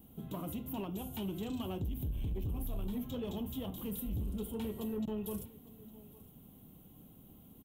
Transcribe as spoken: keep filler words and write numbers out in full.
Parasites font la merde, on devient maladif. Et je pense à la mif, je peux les rendre fiers, précis. Le sommet comme les Mongols.